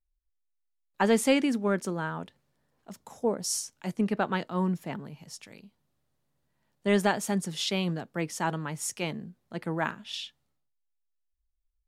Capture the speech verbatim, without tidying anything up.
As I say these words aloud, of course, I think about my own family history. There's that sense of shame that breaks out on my skin like a rash.